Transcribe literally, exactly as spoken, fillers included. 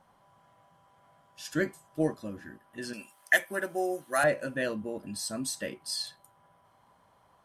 Strict foreclosure is an equitable right available in some states.